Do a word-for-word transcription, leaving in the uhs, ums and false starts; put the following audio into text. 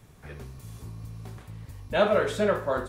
Now that our center part's